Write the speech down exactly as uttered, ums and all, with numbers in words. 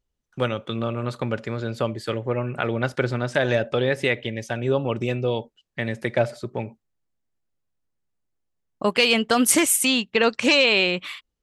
Bueno, pues no, no nos convertimos en zombies, solo fueron algunas personas aleatorias y a quienes han ido mordiendo, en este caso, supongo. Ok, entonces sí, creo que